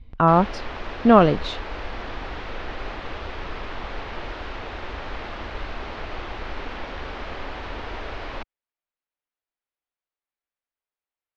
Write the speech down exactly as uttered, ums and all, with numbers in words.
art, knowledge.